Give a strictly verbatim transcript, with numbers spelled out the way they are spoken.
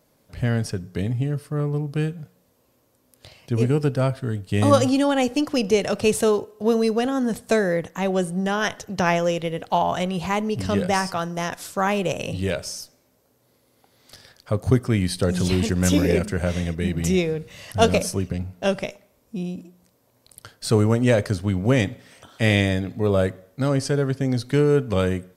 parents had been here for a little bit. Did we it, go to the doctor again? Oh, you know what? I think we did. Okay, so when we went on the third, I was not dilated at all. And he had me come yes. back on that Friday. Yes. How quickly you start to lose your memory dude, after having a baby. Dude. And okay. Not sleeping. Okay. So we went, yeah, because we went and we're like, no, he said everything is good. Like,